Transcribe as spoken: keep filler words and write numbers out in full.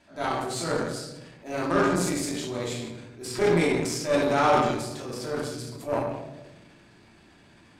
down for service. In an emergency situation, this could mean extended outages until the service is performed.